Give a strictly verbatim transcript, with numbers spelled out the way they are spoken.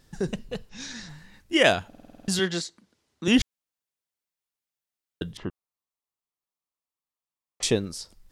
Yeah, these are just these traditions.